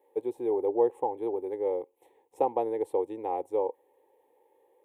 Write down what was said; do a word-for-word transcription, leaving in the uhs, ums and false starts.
就是我的 work phone， 就是我的那个上班的那个手机拿了之后，